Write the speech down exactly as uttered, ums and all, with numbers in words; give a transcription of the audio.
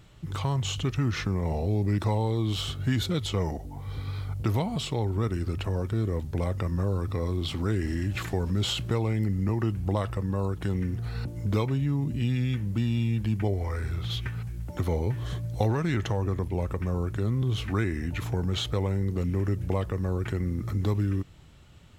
constitutional because he said so. DeVos, already the target of Black America's rage for misspelling noted Black American W E B Du Bois. DeVos, already a target of Black Americans' rage for misspelling the noted Black American W